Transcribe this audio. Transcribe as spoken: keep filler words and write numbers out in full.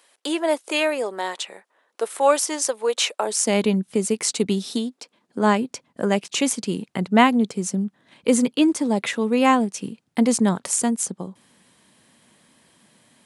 Even ethereal matter, the forces of which are said in physics to be heat, light, electricity, and magnetism, is an intellectual reality and is not sensible.